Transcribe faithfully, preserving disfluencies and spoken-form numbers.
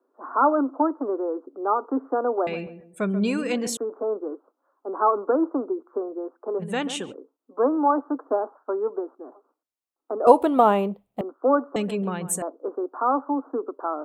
how important it is not to shun away from new industry changes, and how embracing these changes can eventually bring more success for your business. An open mind and forward-thinking mindset is a powerful superpower